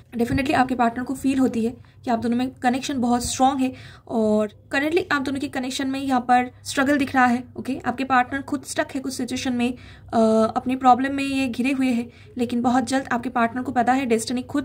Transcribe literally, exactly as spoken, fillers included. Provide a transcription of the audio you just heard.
Definitely आपके partner को feel होती है कि आप दोनों में कनेक्शन बहुत स्ट्रांग है और करेंटली आप दोनों के कनेक्शन में यहाँ पर स्ट्रगल दिख रहा है। ओके, आपके पार्टनर खुद स्टक है कुछ सिचुएशन में, आ, अपनी प्रॉब्लम में ये घिरे हुए हैं, लेकिन बहुत जल्द आपके पार्टनर को पता है, डेस्टिनी खुद